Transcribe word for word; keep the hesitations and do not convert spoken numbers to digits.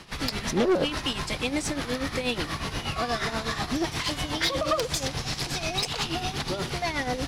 It's not creepy, it's an innocent little thing. Oh no, no, no. It's really innocent. It's an innocent little pink man.